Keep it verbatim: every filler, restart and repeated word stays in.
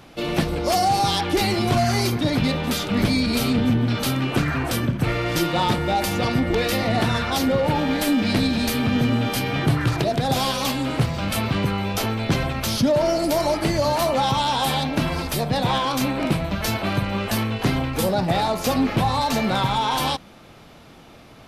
Oh, I can't wait to hit the street. Cause I've got somewhere I know we'll meet. Step it out. Sure gonna be alright. Step it out. Gonna have some fun tonight.